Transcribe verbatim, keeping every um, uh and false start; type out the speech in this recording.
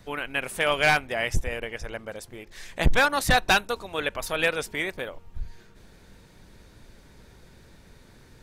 un nerfeo grande a este héroe que es el Ember Spirit. Espero no sea tanto como le pasó al Air Spirit, pero